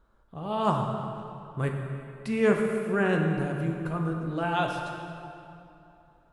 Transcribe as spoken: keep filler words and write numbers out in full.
Ah, my dear friend, have you come at last?